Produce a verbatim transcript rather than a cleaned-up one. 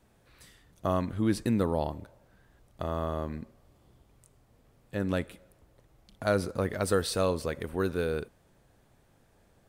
um, who is in the wrong. Um, and like, as like as ourselves, like if we're the